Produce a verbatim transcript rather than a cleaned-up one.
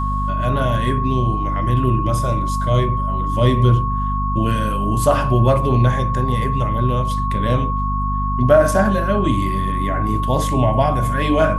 انا ابنه عامل له مثلا السكايب او الفايبر، و- وصاحبه برضه من الناحيه التانيه ابنه عمل له نفس الكلام. بقى سهل قوي يعني يتواصلوا مع بعض في اي وقت.